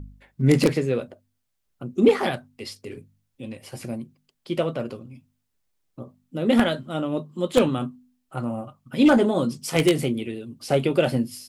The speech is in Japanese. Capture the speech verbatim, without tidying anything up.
めちゃくちゃ強かった。あの梅原って知ってるよね、さすがに。聞いたことあると思うね。梅原、あの、も、もちろん、まあ、あの、今でも最前線にいる最強クラスに